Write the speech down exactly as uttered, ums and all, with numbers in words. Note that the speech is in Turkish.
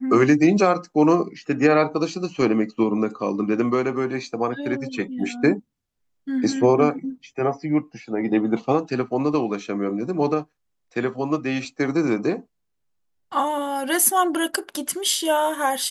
Hı. Öyle deyince artık onu işte diğer arkadaşa da söylemek zorunda kaldım. Dedim böyle böyle işte bana kredi Ay ya. çekmişti. Hı E hı hı sonra hı. işte nasıl yurt dışına gidebilir falan, telefonda da ulaşamıyorum dedim. O da telefonunu değiştirdi dedi. Aa, resmen bırakıp gitmiş ya her